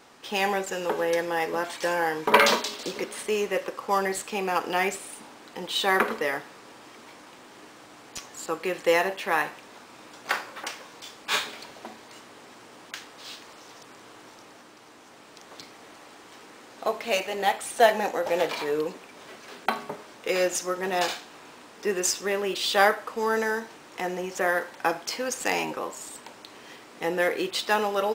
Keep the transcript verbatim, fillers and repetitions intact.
camera's in the way of my left arm. You could see that the corners came out nice and sharp there. So give that a try. Okay, the next segment we're going to do is we're going to do this really sharp corner, and these are obtuse angles, and they're each done a little